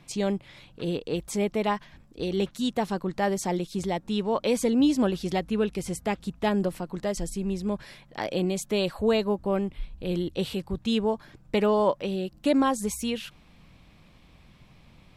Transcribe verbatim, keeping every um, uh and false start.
eh, etcétera, eh, le quita facultades al legislativo. Es el mismo legislativo el que se está quitando facultades a sí mismo en este juego con el ejecutivo. Pero, eh, ¿qué más decir?